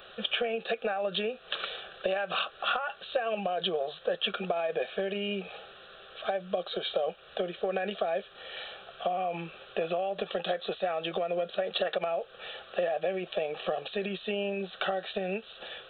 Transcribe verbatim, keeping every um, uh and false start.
It's Trane technology. They have hot sound modules that you can buy. They're thirty-five bucks or so, thirty-four ninety-five. Um, there's all different types of sounds. You go on the website and check them out. They have everything from city scenes, car scenes,